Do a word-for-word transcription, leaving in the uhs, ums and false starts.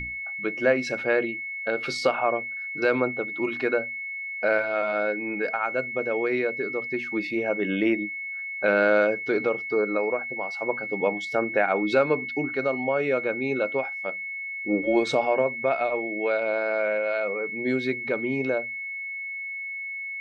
بتلاقي سفاري آه، في الصحراء زي ما انت بتقول كده. آه، قعدات بدوية تقدر تشوي فيها بالليل. آه، تقدر ت... لو رحت مع أصحابك هتبقى مستمتع، وزي ما بتقول كده المية جميلة تحفة، وسهرات بقى وميوزك جميلة.